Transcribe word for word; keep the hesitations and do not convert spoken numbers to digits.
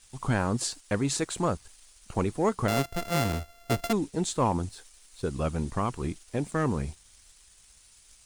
crowns every six months. Twenty-four crowns per annum, with two installments, said Levin promptly and firmly.